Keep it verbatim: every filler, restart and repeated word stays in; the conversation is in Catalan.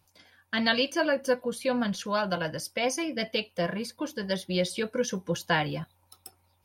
Analitza l'execució mensual de la despesa i detecta riscos de desviació pressupostària.